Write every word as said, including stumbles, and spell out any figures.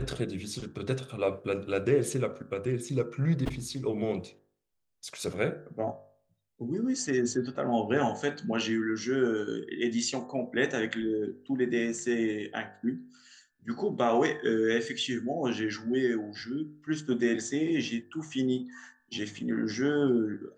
très difficile, peut-être la, la, la D L C la plus, la D L C la plus difficile au monde. Est-ce que c'est vrai? Bon, oui, oui, c'est, c'est totalement vrai. En fait, moi, j'ai eu le jeu euh, édition complète avec le- tous les D L C inclus. Du coup, bah ouais, euh, effectivement, j'ai joué au jeu, plus de D L C, j'ai tout fini. J'ai fini le jeu.